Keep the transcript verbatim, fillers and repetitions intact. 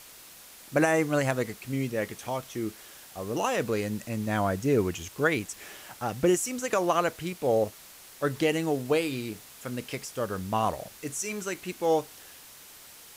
but I didn't really have like a community that I could talk to uh, reliably, and, and now I do, which is great. Uh, but it seems like a lot of people are getting away from the Kickstarter model. It seems like people